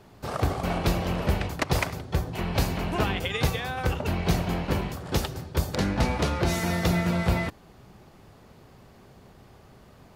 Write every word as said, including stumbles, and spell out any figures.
hit it, dude.